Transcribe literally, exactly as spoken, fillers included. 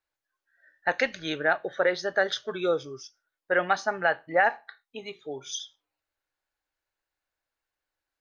Aquest llibre ofereix detalls curiosos, però m'ha semblat llarg i difús.